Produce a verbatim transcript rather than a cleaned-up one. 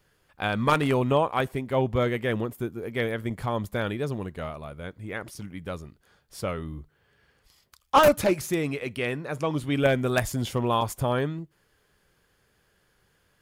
Uh, money or not, I think Goldberg, again, once the, again everything calms down, he doesn't want to go out like that. He absolutely doesn't. So I'll take seeing it again, as long as we learn the lessons from last time.